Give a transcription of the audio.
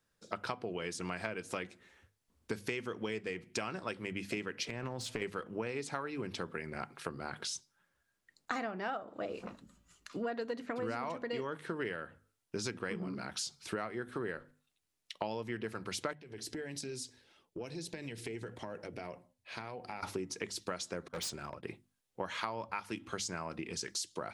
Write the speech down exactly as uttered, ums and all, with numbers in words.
a couple ways in my head. It's like the favorite way they've done it, like maybe favorite channels, favorite ways. How are you interpreting that from Max? I don't know. Wait, what are the different ways you interpret it? Throughout your career, this is a great mm-hmm. one, Max. Throughout your career, all of your different perspective experiences, what has been your favorite part about how athletes express their personality, or how athlete personality is expressed?